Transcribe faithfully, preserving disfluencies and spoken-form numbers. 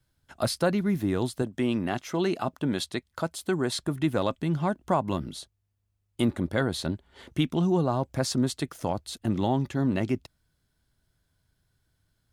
A study reveals that being naturally optimistic cuts the risk of developing heart problems. In comparison, people who allow pessimistic thoughts and long-term negative